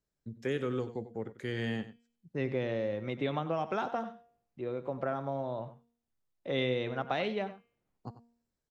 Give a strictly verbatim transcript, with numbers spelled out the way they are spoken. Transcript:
Entero, loco, porque... Así que mi tío mandó la plata, dijo que compráramos eh, una paella